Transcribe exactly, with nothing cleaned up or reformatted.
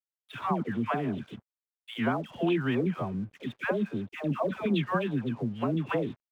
How you're financed. The app holds your income, expenses, and upcoming charges into one place.